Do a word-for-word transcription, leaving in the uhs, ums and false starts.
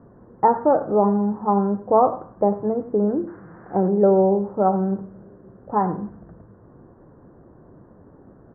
Alfred Wong Hong Kwok, Desmond Sim, and Loh Hoong Kwan.